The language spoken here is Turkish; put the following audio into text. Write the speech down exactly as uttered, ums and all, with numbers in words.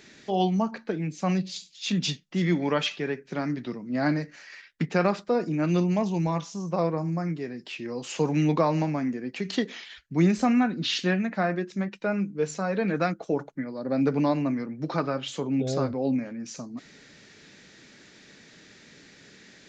olmak da insan için ciddi bir uğraş gerektiren bir durum. Yani bir tarafta inanılmaz umarsız davranman gerekiyor, sorumluluk almaman gerekiyor ki bu insanlar işlerini kaybetmekten vesaire neden korkmuyorlar? Ben de bunu anlamıyorum. Bu kadar sorumluluk Evet. sahibi olmayan insanlar.